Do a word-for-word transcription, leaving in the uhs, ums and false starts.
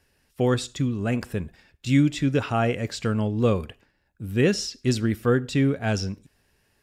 forced to lengthen due to the high external load. This is referred to as an